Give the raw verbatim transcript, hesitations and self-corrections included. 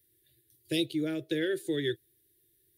Thank you out there for your